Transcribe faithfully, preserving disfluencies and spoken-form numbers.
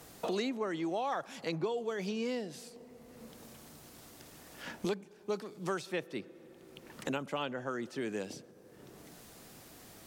Leave where you are and go where he is. Look, look at verse fifty. And I'm trying to hurry through this.